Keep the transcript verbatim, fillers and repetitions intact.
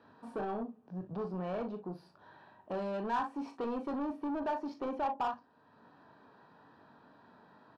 ação dos médicos é, na assistência, no ensino da assistência ao parto.